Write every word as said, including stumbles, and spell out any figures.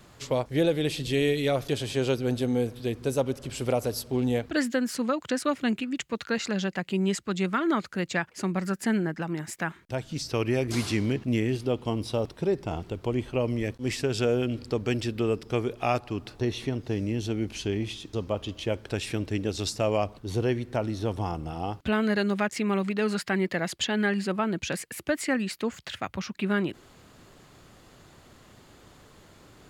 Wiele, wiele się dzieje i ja cieszę się, że będziemy tutaj te zabytki przywracać wspólnie. Prezydent Suwałk Czesław Lękiewicz podkreśla, że takie niespodziewane odkrycia są bardzo cenne dla miasta. Ta historia, jak widzimy, nie jest do końca odkryta. Te polichromie, myślę, że to będzie dodatkowy atut tej świątyni, żeby przyjść, zobaczyć, jak ta świątynia została zrewitalizowana. Plan renowacji malowideł zostanie teraz przeanalizowany przez specjalistów. Trwa poszukiwanie.